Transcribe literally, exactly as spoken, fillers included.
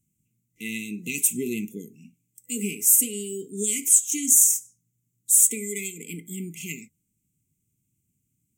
And that's really important. Okay, so let's just start out and unpack.